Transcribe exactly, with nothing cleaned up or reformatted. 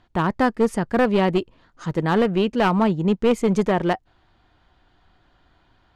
தாத்தாக்கு சக்கரை வியாதி, அதனால வீட்ல அம்மா இனிப்பே செஞ்சு தரல.